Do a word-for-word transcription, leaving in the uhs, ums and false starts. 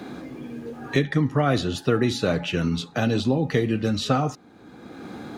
It comprises thirty sections and is located in South